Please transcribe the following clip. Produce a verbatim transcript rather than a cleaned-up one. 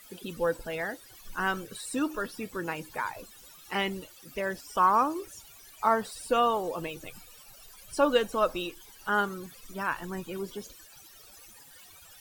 the keyboard player. Um, super, super nice guys. And their songs are so amazing. So good, so upbeat. Um, yeah, and like, it was just,